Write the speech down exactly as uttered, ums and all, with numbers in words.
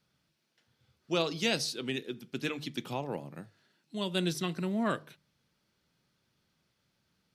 Well, yes, I mean, but they don't keep the collar on her. Well, then it's not going to work.